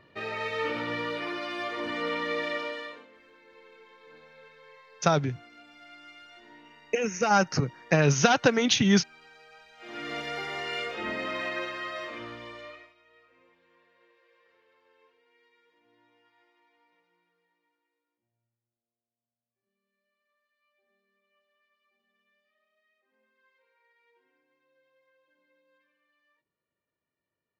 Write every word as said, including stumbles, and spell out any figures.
Sabe? Exato. É exatamente isso.